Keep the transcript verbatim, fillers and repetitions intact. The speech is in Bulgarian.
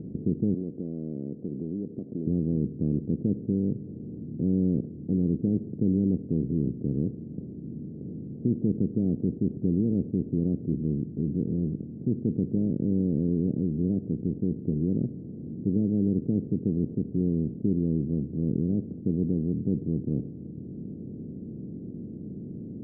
световната търговия пак минава оттам. Така че е, американците нямат този интерес. Също така, ако се ескалира с Ирак, също така е, Ирак, ако се ескалира, тогава американското присъствие в Сирия и в Ирак ще бъде под въпрос.